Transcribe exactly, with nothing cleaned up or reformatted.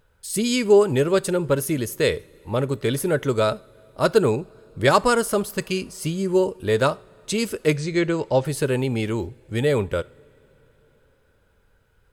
CEO నిర్వచనం పరిశీలిస్తే మనకు తెలిసినట్లుగా, అతను వ్యాపార సంస్థకి సిఈఓ లేదా చీఫ్ ఎగ్జిక్యూటివ్ ఆఫీసర్ అని మీరు వినే ఉంటారు.